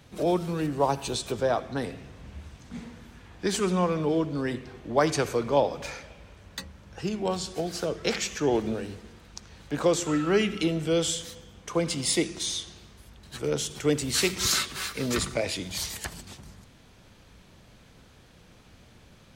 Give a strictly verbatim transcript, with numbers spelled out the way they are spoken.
ordinary, righteous, devout men. This was not an ordinary waiter for God. He was also extraordinary, because we read in verse twenty-six, verse twenty-six in this passage.